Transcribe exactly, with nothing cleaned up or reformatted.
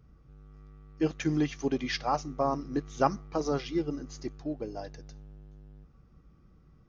Irrtümlich wurde die Straßenbahn mitsamt Passagieren ins Depot geleitet.